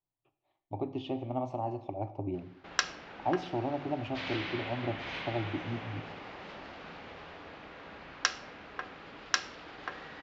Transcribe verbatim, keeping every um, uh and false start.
ما كنتش شايف إن أنا مثلًا عايز أدخل علاج طبيعي، عايز شغلانة كده مش هافضل طول عمرك تشتغل بإيد